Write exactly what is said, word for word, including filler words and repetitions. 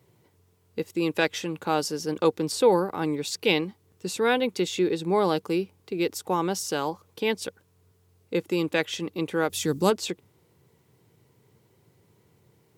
If the infection causes an open sore on your skin, the surrounding tissue is more likely to get squamous cell cancer. If the infection interrupts your blood circulation,